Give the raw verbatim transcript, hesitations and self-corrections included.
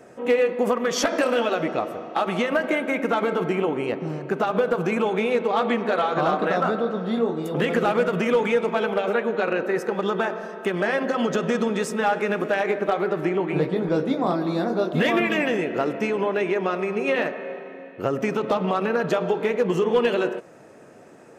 कि कुफर में शक करने वाला भी काफिर। अब ये ना कहें कि किताबें तब्दील हो गई हैं, किताबें तब्दील हो गई हैं तो अब इनका राग लाग रहे हैं ना, तो तब्दील हो गई है नहीं, किताबें तब्दील हो गई हैं तो पहले मुनाजरा क्यों कर रहे थे? इसका मतलब है कि मैं इनका मुजद्दिद हूं जिसने आके इन्हें बताया कि किताबें तब्दील हो गई, लेकिन गलती मान ली है ना। गलती नहीं नहीं नहीं नहीं गलती उन्होंने ये मानी नहीं है, गलती तो तब माने ना जब वो कहे कि बुजुर्गों ने गलत